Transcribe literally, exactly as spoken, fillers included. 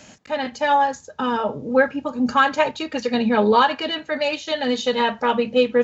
kind of tell us uh, where people can contact you? Because they're going to hear a lot of good information, and they should have probably papers